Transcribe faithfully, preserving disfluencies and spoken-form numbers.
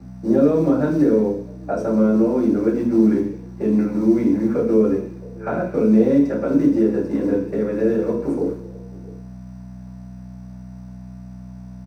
ñalawma hannde o asamano o ina waɗi duure hendu ndu ina wifa doole haa tolne capanɗe jeetati e nder temedere e hokku fof